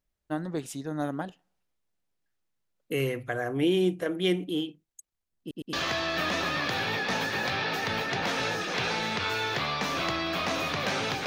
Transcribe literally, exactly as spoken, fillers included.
No han envejecido nada mal. Eh, para mí también, y, y, y...